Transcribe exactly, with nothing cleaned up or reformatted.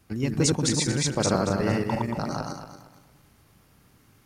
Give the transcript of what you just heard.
Calientes condiciones para la tarea encomendada.